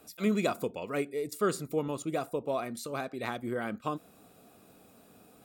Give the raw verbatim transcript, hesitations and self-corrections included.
I mean, we got football, right? It's first and foremost, we got football. I'm so happy to have you here. I'm pumped.